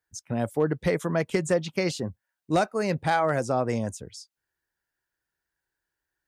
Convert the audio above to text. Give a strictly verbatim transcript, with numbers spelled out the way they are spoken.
Can I afford to pay for my kids' education? Luckily, Empower has all the answers.